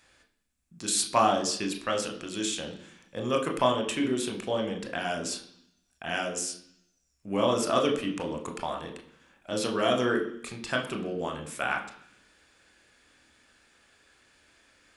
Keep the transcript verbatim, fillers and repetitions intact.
despise his present position and look upon a tutor's employment as, as well as other people look upon it, as a rather contemptible one, in fact.